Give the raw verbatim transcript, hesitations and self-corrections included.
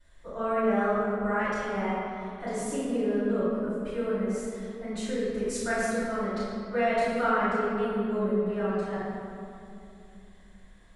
L'Oreal and bright hair had a singular look of pureness and truth expressed upon it, rare to find in any woman beyond her.